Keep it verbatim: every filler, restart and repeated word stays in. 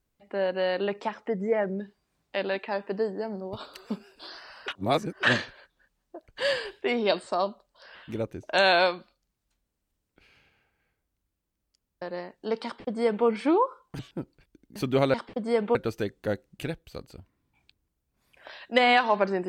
heter Le Carpe Diem. Eller Carpe Diem då. Det är helt sant. Grattis. Uh, Le Carpe Diem bonjour. Så du har lärt dig att steka crepes alltså? Nej, jag har faktiskt inte